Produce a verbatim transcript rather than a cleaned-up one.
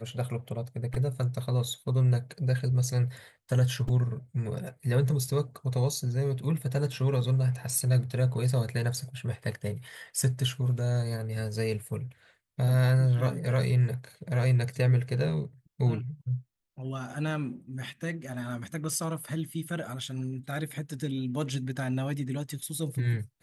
مش داخل بطولات كده كده، فانت خلاص خد انك داخل مثلا ثلاث شهور م... لو انت مستواك متوسط زي ما تقول، فثلاث شهور اظن هتحسنك بطريقه كويسه، وهتلاقي نفسك مش محتاج تاني. ست شهور ده يعني زي الفل. فانا رأي... يعني رايي انك رايي انك تعمل كده. وقول. هو انا محتاج يعني انا محتاج بس اعرف هل في فرق، علشان انت عارف حته البادجت بتاع النوادي دلوقتي خصوصا في الكوره.